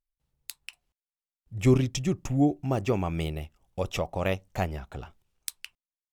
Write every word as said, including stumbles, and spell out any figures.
Jorit jotuo ma joma mine ochokore kanyakla.